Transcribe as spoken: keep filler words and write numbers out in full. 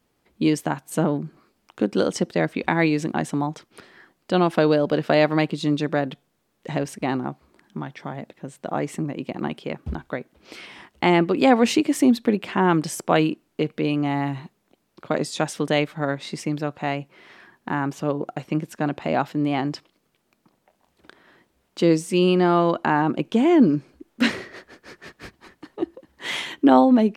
use that. So good little tip there if you are using isomalt. Don't know if I will, but if I ever make a gingerbread house again, I'll, I might try it, because the icing that you get in IKEA, not great. Um, but yeah, Roshika seems pretty calm despite it being a quite a stressful day for her. She seems okay. Um, so I think it's going to pay off in the end. Josino, um, again, Noel make